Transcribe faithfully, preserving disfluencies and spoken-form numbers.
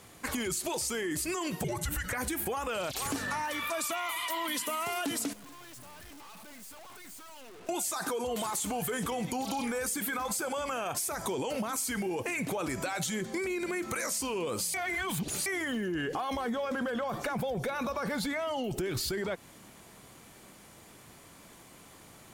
Vocês não podem ficar de fora. Aí foi só um stories. Atenção, atenção. O Sacolão Máximo vem com tudo nesse final de semana. Sacolão Máximo, em qualidade mínima em preços. É isso sim, a maior e melhor cavalgada da região. Terceira